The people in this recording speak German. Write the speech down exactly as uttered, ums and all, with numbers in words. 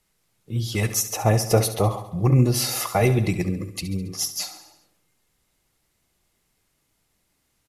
Jetzt heißt das doch Bundesfreiwilligendienst.